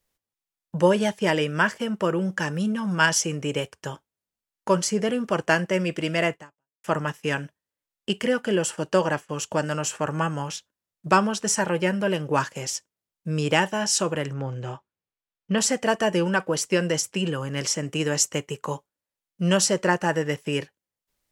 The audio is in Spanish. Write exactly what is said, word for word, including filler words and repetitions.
Voy hacia la imagen por un camino más indirecto. Considero importante mi primera etapa, formación, y creo que los fotógrafos, cuando nos formamos, vamos desarrollando lenguajes, miradas sobre el mundo. No se trata de una cuestión de estilo en el sentido estético. No se trata de decir,